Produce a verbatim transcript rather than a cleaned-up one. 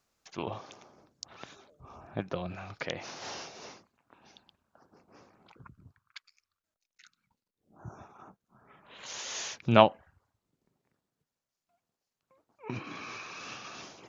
Tu. È donna, ok. No.